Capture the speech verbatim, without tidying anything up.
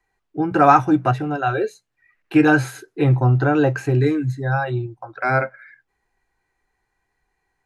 un trabajo y pasión a la vez, quieras encontrar la excelencia y encontrar